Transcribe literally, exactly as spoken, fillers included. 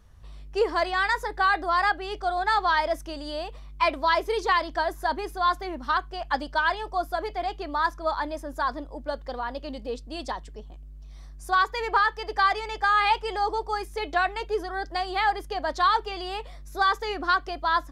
कि हरियाणा सरकार द्वारा भी कोरोना वायरस के लिए एडवाइजरी जारी कर सभी स्वास्थ्य विभाग के अधिकारियों को सभी तरह के मास्क व अन्य संसाधन उपलब्ध करवाने के निर्देश दिए जा चुके हैं। स्वास्थ्य विभाग के अधिकारियों ने कहा है कि लोगों को इससे डरने की जरूरत नहीं है और इसके बचाव के लिए स्वास्थ्य विभाग के पास